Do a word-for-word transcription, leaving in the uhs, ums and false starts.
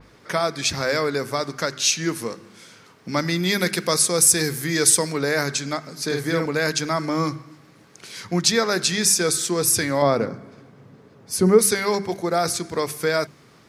de Israel é levado cativa. Uma menina que passou a servir a sua mulher, de, servir a mulher de Naamã. Um dia ela disse à sua senhora: se o meu senhor procurasse o profeta,